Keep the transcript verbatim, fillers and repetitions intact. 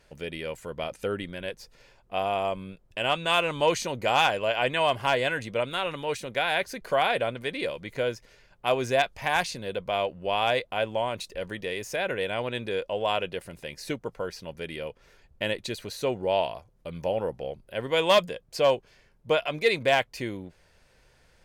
video for about thirty minutes. Um, and I'm not an emotional guy. Like, I know I'm high energy, but I'm not an emotional guy. I actually cried on the video because I was that passionate about why I launched Every Day is Saturday. And I went into a lot of different things, super personal video. And it just was so raw and vulnerable. Everybody loved it. So, but I'm getting back to